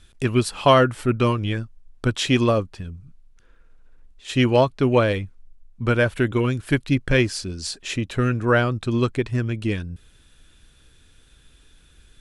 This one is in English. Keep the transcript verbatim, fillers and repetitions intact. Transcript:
It was hard for Doña, but she loved him. She walked away, but after going fifty paces she turned round to look at him again.